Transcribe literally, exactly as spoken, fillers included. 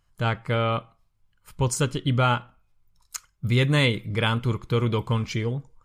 tak v podstate iba v jednej Grand Tour, ktorú dokončil,